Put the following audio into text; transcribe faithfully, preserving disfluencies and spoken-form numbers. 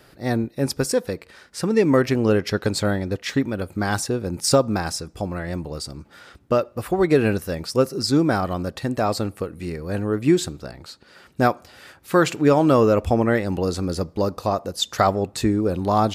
And in specific, some of the emerging literature concerning the treatment of massive and submassive pulmonary embolism. But before we get into things, let's zoom out on the ten thousand foot view and review some things. Now, first, we all know that a pulmonary embolism is a blood clot that's traveled to and lodged